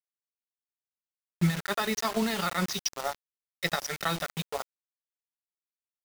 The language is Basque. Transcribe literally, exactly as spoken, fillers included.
Merkataritza gune garrantzitsua da, eta zentral termikoa.